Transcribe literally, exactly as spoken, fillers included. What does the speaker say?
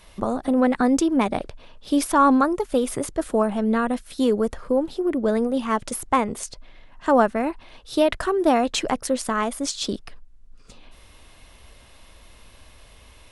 And when Undie met it, he saw among the faces before him not a few with whom he would willingly have dispensed. However, he had come there to exercise his cheek.